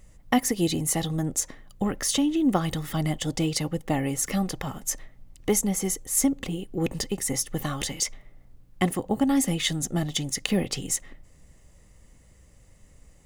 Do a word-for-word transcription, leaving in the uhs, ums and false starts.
executing settlements, or exchanging vital financial data with various counterparts. Businesses simply wouldn't exist without it. And for organizations managing securities,